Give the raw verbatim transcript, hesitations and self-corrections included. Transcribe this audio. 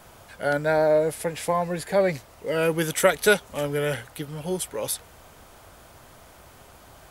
And uh, French farmer is coming uh, with a tractor. I'm going to give him a horse brass.